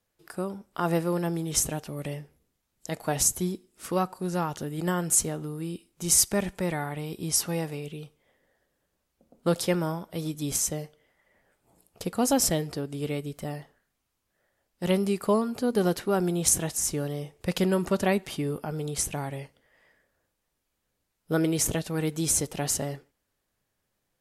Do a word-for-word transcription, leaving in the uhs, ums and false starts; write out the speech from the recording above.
aveva un amministratore e questi fu accusato dinanzi a lui di sperperare i suoi averi. Lo chiamò e gli disse: «Che cosa sento dire di te? Rendi conto della tua amministrazione, perché non potrai più amministrare». L'amministratore disse tra sé: